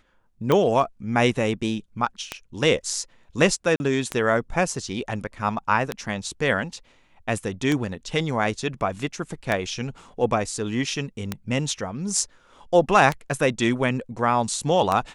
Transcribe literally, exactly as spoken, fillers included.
Nor may they be much less, lest they lose their opacity and become either transparent, as they do when attenuated by vitrification or by solution in menstruums, or black, as they do when ground smaller